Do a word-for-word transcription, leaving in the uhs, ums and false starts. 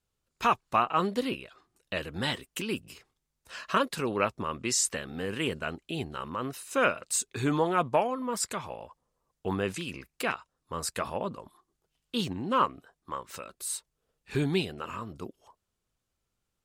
Pappa André är märklig. Han tror att man bestämmer redan innan man föds hur många barn man ska ha och med vilka man ska ha dem. Innan man föds. Hur menar han då?